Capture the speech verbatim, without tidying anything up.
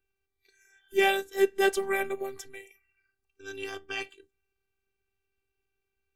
Yeah, it, it, that's a random one to me. And then you have vacuum.